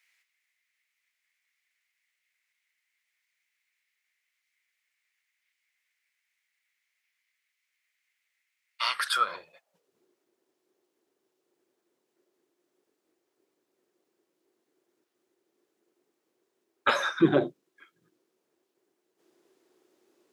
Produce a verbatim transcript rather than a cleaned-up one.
아 그쵸. 예.